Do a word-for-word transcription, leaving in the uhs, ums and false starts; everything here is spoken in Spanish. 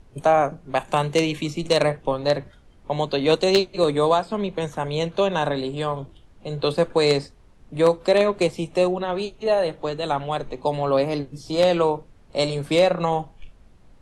Está bastante difícil de responder. Como te, yo te digo, yo baso mi pensamiento en la religión. Entonces, pues, yo creo que existe una vida después de la muerte, como lo es el cielo, el infierno,